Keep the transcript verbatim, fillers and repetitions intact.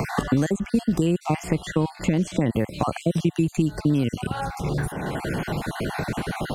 lesbian, gay, asexual, transgender, or L G B T community.